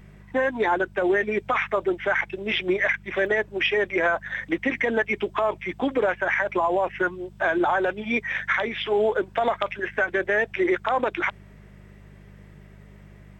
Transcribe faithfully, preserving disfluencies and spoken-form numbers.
الثانية على التوالي تحتضن ساحة النجمي احتفالات مشابهة لتلك التي تقام في كبرى ساحات العواصم العالمية، حيث انطلقت الاستعدادات لإقامة